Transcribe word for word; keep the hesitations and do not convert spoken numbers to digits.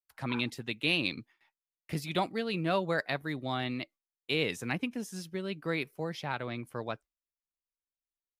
coming into the game, because you don't really know where everyone is. And I think this is really great foreshadowing for what